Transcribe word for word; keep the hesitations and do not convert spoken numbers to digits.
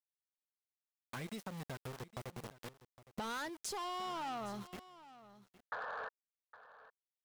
아이디 삽니다. 많죠.